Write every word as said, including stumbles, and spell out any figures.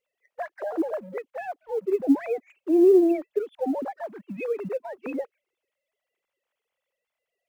A Câmara está Rodrigo Maia e ministros como o da Casa Civil e de Brasília